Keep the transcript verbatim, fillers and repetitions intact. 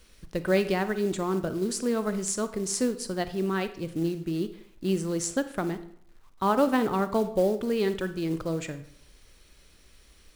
the grey gabardine drawn but loosely over his silken suit so that he might, if need be, easily slip from it, Otto van Arkel boldly entered the enclosure.